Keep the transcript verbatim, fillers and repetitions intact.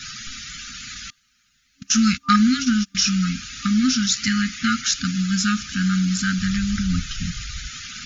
Джой, а можешь, Джой, а можешь сделать так, чтобы вы завтра нам не задали уроки?